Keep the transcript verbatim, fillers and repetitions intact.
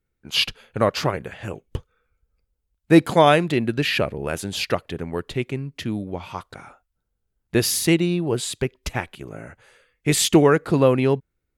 and are trying to help." They climbed into the shuttle as instructed and were taken to Oaxaca. The city was spectacular. Historic colonial